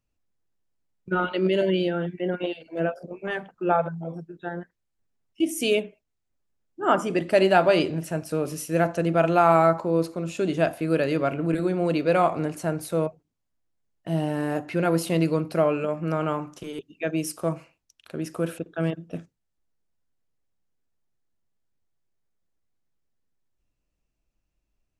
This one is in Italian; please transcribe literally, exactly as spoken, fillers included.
No, nemmeno io, nemmeno io, non me la sono mai accollata una cosa del genere. Sì, sì. No, sì, per carità, poi nel senso, se si tratta di parlare con sconosciuti, cioè, figurati, io parlo pure con i muri, però nel senso, è più una questione di controllo. No, no, ti, ti capisco, capisco perfettamente.